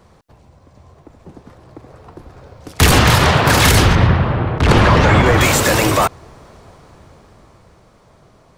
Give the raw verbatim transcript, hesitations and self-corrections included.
Counter U A V standing by.